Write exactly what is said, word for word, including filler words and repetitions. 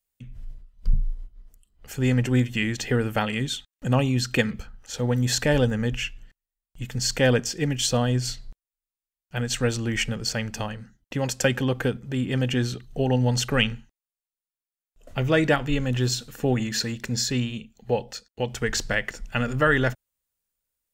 For the image we've used, here are the values, and I use GIMP. So when you scale an image, you can scale its image size and its resolution at the same time. Do you want to take a look at the images all on one screen? I've laid out the images for you so you can see what, what to expect, and at the very left